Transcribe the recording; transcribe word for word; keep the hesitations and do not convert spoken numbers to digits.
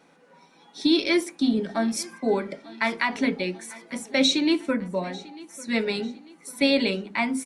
He is keen on sport and athletics, especially football, swimming, sailing and skiing.